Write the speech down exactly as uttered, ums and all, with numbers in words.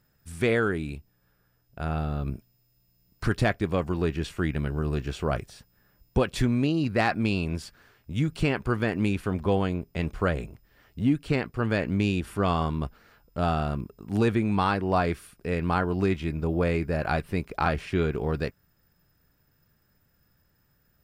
very um, protective of religious freedom and religious rights. But to me, that means you can't prevent me from going and praying. You can't prevent me from um, living my life and my religion the way that I think I should, or that